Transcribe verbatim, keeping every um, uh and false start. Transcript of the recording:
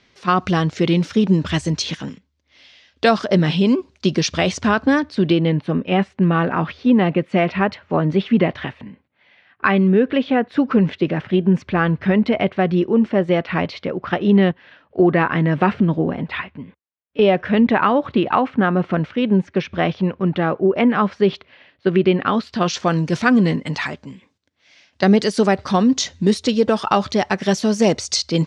Fahrplan für den Frieden präsentieren. Doch immerhin, die Gesprächspartner, zu denen zum ersten Mal auch China gezählt hat, wollen sich wieder treffen. Ein möglicher zukünftiger Friedensplan könnte etwa die Unversehrtheit der Ukraine oder eine Waffenruhe enthalten. Er könnte auch die Aufnahme von Friedensgesprächen unter U N-Aufsicht sowie den Austausch von Gefangenen enthalten. Damit es soweit kommt, müsste jedoch auch der Aggressor selbst den